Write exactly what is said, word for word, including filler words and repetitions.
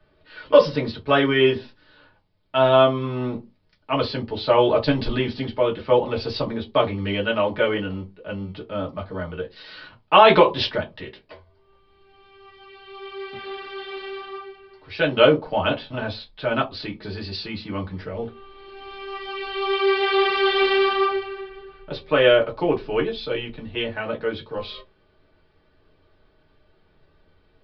Lots of things to play with. Um, I'm a simple soul. I tend to leave things by the default unless there's something that's bugging me, and then I'll go in and, and uh, muck around with it. I got distracted. Crescendo, quiet. And I have to turn up the seat because this is C C one controlled. Let's play a, a chord for you so you can hear how that goes across.